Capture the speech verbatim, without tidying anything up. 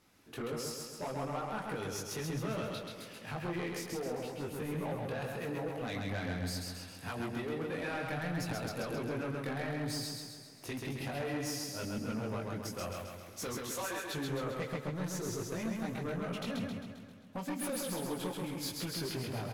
to us by one of our backers, Tim Vert. Have we explored the theme of death in role-playing games? How we deal with it in our games, how it's dealt with in other games, T P Ks, and, and all that good stuff. So we're excited to uh, pick up on this as a theme. Thank you very much, Tim. I think first of all we're talking explicitly about